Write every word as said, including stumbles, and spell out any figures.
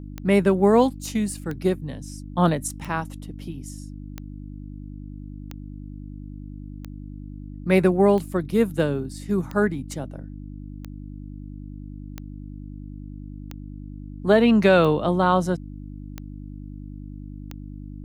May the world choose forgiveness on its path to peace. May the world forgive those who hurt each other. Letting go allows us